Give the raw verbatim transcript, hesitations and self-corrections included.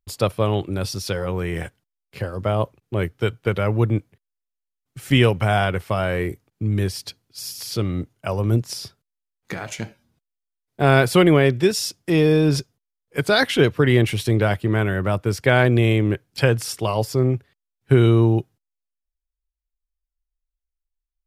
stuff I don't necessarily care about, like that, that I wouldn't feel bad if I missed some elements. Gotcha. Uh, so anyway, this is, it's actually a pretty interesting documentary about this guy named Ted Slauson, who